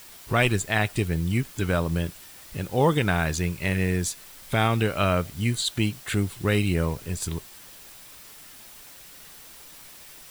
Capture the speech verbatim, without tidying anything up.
Wright is active in youth development and organizing and is founder of Youth Speak Truth Radio.